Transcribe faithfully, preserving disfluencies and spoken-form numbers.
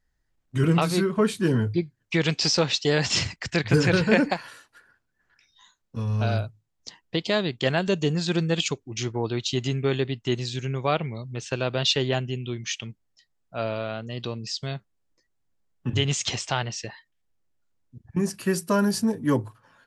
Görüntüsü Abi hoş diye mi? gö- görüntüsü hoş diye, evet. Kıtır kıtır. Aa, Ee, Peki abi, genelde deniz ürünleri çok ucube oluyor. Hiç yediğin böyle bir deniz ürünü var mı? Mesela ben şey yendiğini duymuştum. Ee, neydi onun ismi? hı. Deniz kestanesi. Deniz kestanesini yok.